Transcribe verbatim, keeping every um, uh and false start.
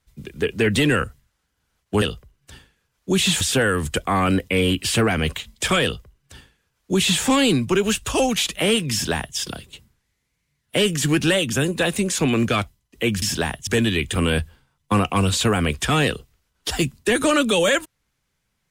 th- their dinner will, which is served on a ceramic tile, which is fine, but it was poached eggs, lads, like eggs with legs. I think I think someone got eggs, lads, Benedict on a on a on a ceramic tile. Like, they're gonna go everywhere.